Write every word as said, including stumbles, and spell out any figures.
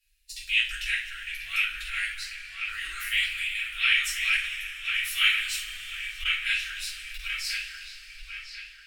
To be a protector in modern times for your family and why it's vital to find this role and find measures in place.